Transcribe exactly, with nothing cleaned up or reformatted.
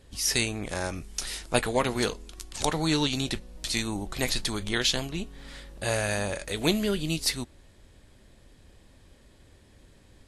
thing um, like a water wheel. Water wheel you need to, to connect it to a gear assembly. Uh, a windmill you need to